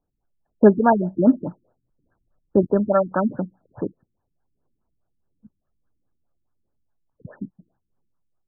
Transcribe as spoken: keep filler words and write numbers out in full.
El tema del tiempo, el tiempo no alcanza. Sí.